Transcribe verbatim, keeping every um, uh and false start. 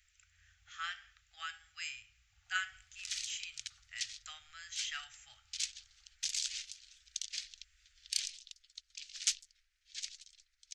Han Guangwei, Tan Kim Ching, and Thomas Shelford.